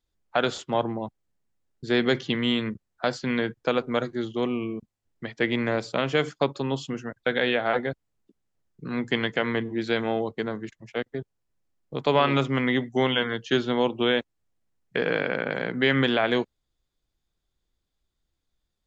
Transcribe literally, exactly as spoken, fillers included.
حارس مرمى، زي باك يمين. حاسس إن التلات مراكز دول محتاجين ناس. أنا شايف خط النص مش محتاج أي حاجة، ممكن نكمل بيه زي ما هو كده، مفيش مشاكل. وطبعا مم. لازم نجيب جون، لأن تشيزني برضه إيه، آه، بيعمل اللي عليه.